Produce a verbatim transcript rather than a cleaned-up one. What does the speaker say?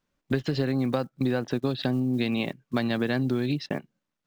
Beste zeregin bat bidaltzeko esan genien, baina beranduegi zen.